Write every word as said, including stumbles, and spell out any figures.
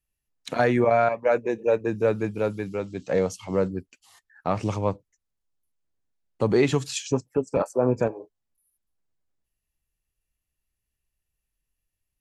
ايوه، براد بيت براد بيت براد بيت براد بيت براد بيت ايوه صح، براد بيت. انا اتلخبطت. طب ايه، شفت شفت شفت افلام إيه تانية؟